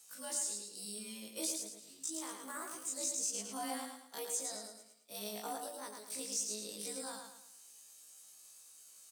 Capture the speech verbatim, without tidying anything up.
kurs i, i Østrig, de har meget karakteristiske højreorienterede øh, og indvandrerkritiske ledere.